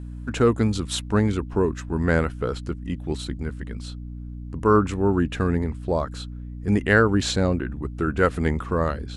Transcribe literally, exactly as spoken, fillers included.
Tokens of spring's approach were manifest of equal significance. The birds were returning in flocks, and the air resounded with their deafening cries.